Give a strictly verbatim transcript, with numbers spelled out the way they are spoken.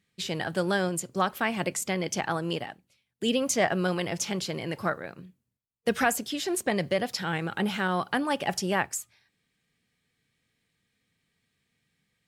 of the loans BlockFi had extended to Alameda, leading to a moment of tension in the courtroom. The prosecution spent a bit of time on how, unlike F T X,